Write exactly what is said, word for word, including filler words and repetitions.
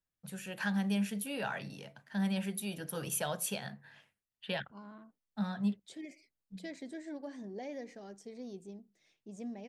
就是看看电视剧而已，看看电视剧就作为消遣，这样。啊，嗯，你确实确实就是，如果很累的时候，其实已经已经没